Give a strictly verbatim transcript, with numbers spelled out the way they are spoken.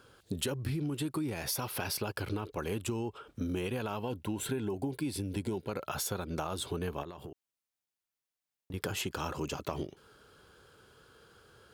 जब भी मुझे कोई ऐसा फैसला करना पड़े जो मेरे अलावा दूसरे लोगों की जिंदगियों पर असरअंदाज होने वाला हो, का शिकार हो जाता हूं।